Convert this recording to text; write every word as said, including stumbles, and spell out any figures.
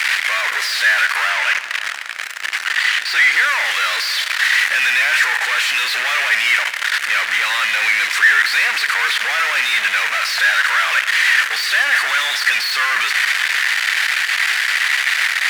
but with static routing. So you hear all this, and the natural question is, why do I need them? You know, beyond knowing them for your exams, of course, why do I need to know about static routing? Well, static routes can serve as